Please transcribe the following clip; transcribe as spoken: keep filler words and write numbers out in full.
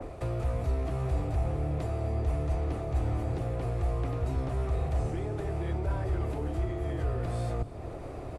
Been in denial for years.